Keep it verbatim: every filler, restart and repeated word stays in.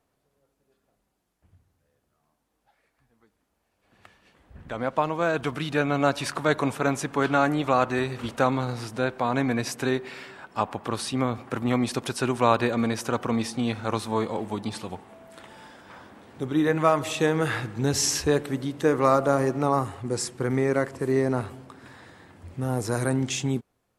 Dámy a pánové, dobrý den na tiskové konferenci po jednání vlády. Vítám zde pány ministry a poprosím prvního místopředsedu vlády a ministra pro místní rozvoj o úvodní slovo. Dobrý den vám všem. Dnes, jak vidíte, vláda jednala bez premiéra, který je na, na zahraniční